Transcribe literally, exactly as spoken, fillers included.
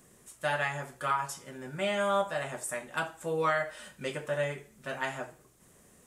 that I have got in the mail, that I have signed up for, makeup that I that I have